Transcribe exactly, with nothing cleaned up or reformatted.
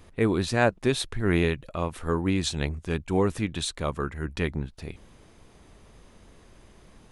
It was at this period of her reasoning that Dorothy discovered her dignity.